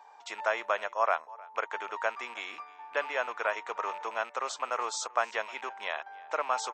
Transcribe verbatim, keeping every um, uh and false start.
dicintai banyak orang, berkedudukan tinggi, dan dianugerahi keberuntungan terus-menerus sepanjang hidupnya, termasuk